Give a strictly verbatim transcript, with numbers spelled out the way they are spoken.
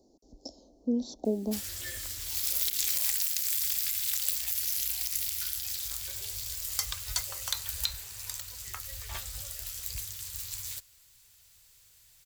не скуба.